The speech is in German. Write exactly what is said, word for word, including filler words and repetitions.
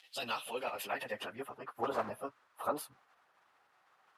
Sein Nachfolger als Leiter der Klavierfabrik wurde sein Neffe Franz